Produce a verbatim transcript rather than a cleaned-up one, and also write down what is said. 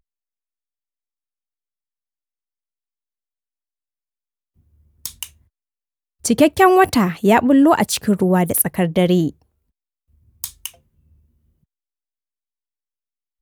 Cikakken wata ya ɓullo a cikin ruwa da tsakar dare.